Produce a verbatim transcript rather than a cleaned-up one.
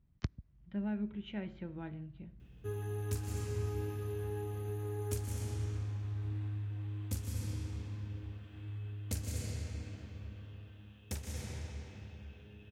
Давай выключайся в валенки.